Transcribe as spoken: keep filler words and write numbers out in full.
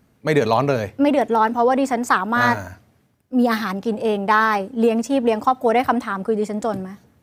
ไม่เดือดร้อนเลยไม่เดือดร้อนเพราะว่าดิฉันสามารถมีอาหารกินเองได้เลี้ยงชีพเลี้ยงครอบครัวได้คำถามคือดิฉันจนไหม